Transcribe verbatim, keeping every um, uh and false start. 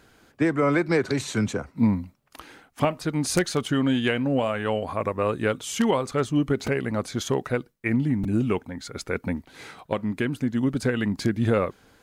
Det er blevet lidt mere trist, synes jeg. Mm. Frem til den seksogtyvende januar i år har der været i alt syvoghalvtreds udbetalinger til såkaldt endelig nedlukningserstatning. Og den gennemsnitlige udbetaling til de her